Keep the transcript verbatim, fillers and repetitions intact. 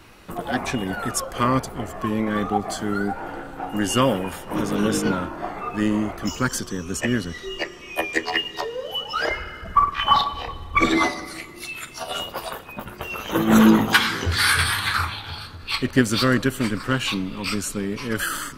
But actually, it's part of being able to resolve, as a listener, the complexity of this music. It gives a very different impression, obviously, if